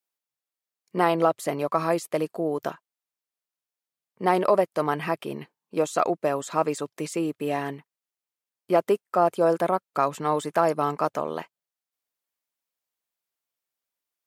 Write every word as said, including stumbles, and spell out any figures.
Näin lapsen, joka haisteli kuuta. Näin ovettoman häkin, jossa upeus havisutti siipiään, ja tikkaat, joilta rakkaus nousi taivaan katolle.